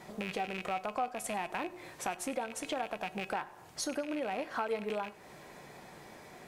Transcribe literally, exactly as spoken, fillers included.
menjamin protokol kesehatan saat sidang secara tatap muka. Sugeng menilai hal yang dilakukan